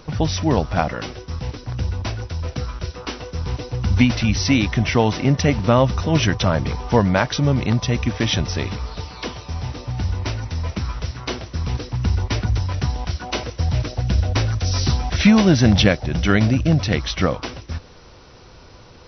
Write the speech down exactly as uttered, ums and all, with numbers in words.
a full swirl pattern. V T C controls intake valve closure timing for maximum intake efficiency. Fuel is injected during the intake stroke.